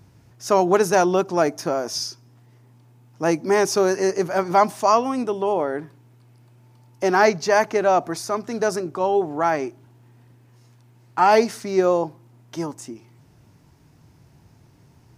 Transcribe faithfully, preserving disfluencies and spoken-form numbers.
So what does that look like to us? Like, man, so if, if I'm following the Lord and I jack it up or something doesn't go right, I feel guilty.